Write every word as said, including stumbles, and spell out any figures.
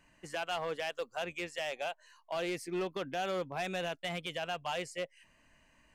ज्यादा हो जाए तो घर गिर जाएगा और इस लोग को डर और भय में रहते हैं कि ज्यादा बारिश से